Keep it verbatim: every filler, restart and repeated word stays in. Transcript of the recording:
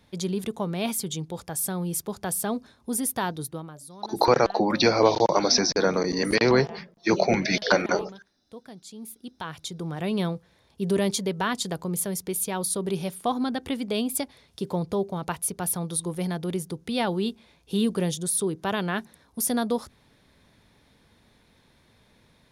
de livre comércio de importação e exportação, os estados do Amazonas, gukora ku buryo habaho amasezerano yemewe yo kumvikana, Tocantins e parte do Maranhão. E durante debate da Comissão Especial sobre Reforma da Previdência, que contou com a participação dos governadores do Piauí, Rio Grande do Sul e Paraná, o senador